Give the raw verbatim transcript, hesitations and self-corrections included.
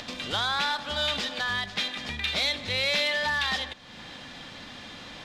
Love blooms at night and daylight.